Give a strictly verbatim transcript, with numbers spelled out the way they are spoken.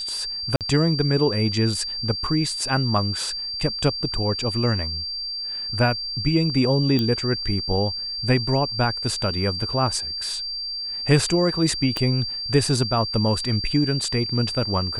suggests that during the Middle Ages the priests and monks kept up the torch of learning, that, being the only literate people, they brought back the study of the classics. Historically speaking, this is about the most impudent statement that one could